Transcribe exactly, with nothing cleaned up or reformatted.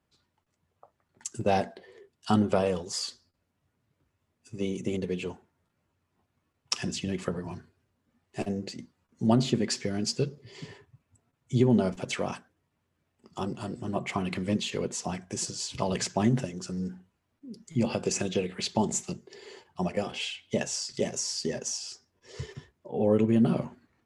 that unveils the, the individual, and it's unique for everyone. And once you've experienced it, you will know if that's right. I'm, I'm, I'm not trying to convince you. It's like, this is, I'll explain things and you'll have this energetic response that, oh my gosh, yes, yes, yes. Or it'll be a no.